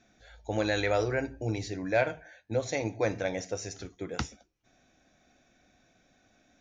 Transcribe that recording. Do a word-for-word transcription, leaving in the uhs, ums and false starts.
Como en la levadura unicelular, no se encuentran estas estructuras.